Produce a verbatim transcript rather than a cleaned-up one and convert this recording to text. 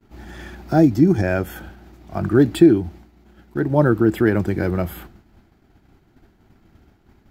I do have, on grid two, grid one or grid three, I don't think I have enough